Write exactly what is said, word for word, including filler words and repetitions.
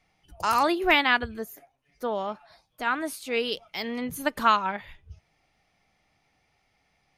Ollie ran out of the store, down the street, and into the car.